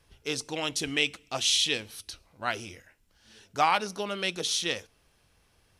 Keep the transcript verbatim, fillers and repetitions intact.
is going to make a shift right here. God is going to make a shift.